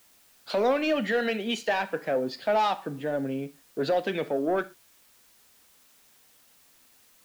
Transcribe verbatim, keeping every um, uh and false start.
Colonial German East Africa was cut off from Germany, resulting with a war